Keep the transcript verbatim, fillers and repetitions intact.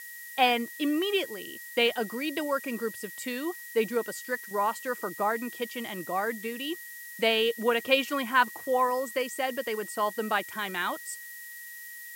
And immediately, they agreed to work in groups of two. They drew up a strict roster for garden, kitchen, and guard duty. They would occasionally have quarrels, they said, but they would solve them by timeouts.